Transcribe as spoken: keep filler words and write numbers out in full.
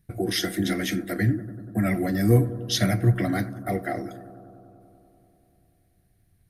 La cursa fins a l'Ajuntament, on el guanyador serà proclamat alcalde.